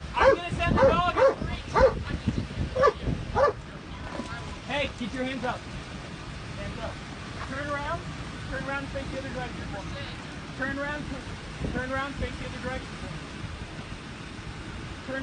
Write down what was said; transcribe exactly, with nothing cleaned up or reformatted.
I'm going to send the dog at three. Hey, keep your hands up. Hands up. Turn around. Turn around and face the other direction for me. Turn around. Turn around and face the other direction for me.